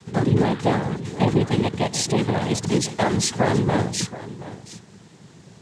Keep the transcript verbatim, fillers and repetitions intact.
Body right down, everything that gets stabilized is unscrambled.